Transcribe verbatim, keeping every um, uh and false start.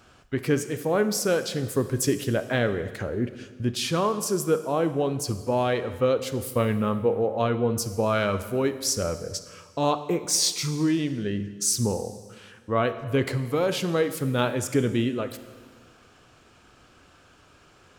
Because if I'm searching for a particular area code, the chances that I want to buy a virtual phone number or I want to buy a VoIP service are extremely small, right? The conversion rate from that is going to be like